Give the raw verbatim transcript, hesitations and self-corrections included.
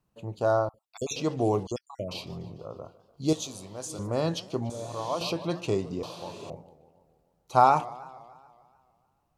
میکرد بهش یه برگر ماشینی میدادن، یه چیزی مثل منچ که مهره‌ها شکل کیدی. ته